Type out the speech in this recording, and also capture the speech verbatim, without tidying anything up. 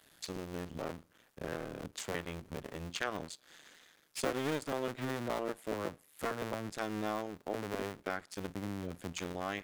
absolutely love uh, trading within channels. So the U S dollar, Canadian dollar for a fairly long time now, all the way back to the beginning of July,